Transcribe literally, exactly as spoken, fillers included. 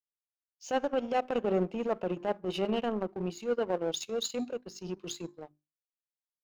S'ha de vetllar per garantir la paritat de gènere en la comissió d'avaluació sempre que sigui possible.